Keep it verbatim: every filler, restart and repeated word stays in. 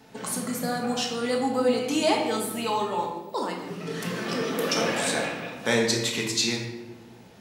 Kısa güzel boş öyle bu böyle diye yazıyorum. Olay bu. Çok güzel. Bence tüketiciye